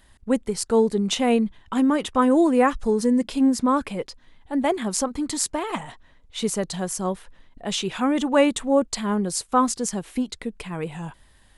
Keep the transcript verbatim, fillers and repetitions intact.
With this golden chain, I might buy all the apples in the king's market, and then have something to spare, she said to herself, as she hurried away toward town as fast as her feet could carry her.